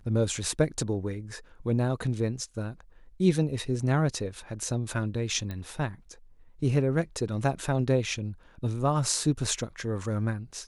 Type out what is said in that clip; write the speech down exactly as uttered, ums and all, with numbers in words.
The most respectable Whigs were now convinced that, even if his narrative had some foundation in fact, he had erected on that foundation a vast superstructure of romance,